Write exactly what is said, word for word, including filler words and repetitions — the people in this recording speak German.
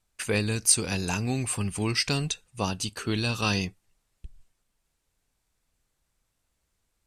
Quelle zur Erlangung von Wohlstand war die Köhlerei.